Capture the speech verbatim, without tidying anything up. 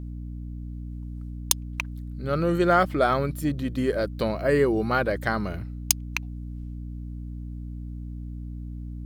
Nyɔnuvi la ƒle aŋutiɖiɖi etɔ̃ eye wòma ɖeka me.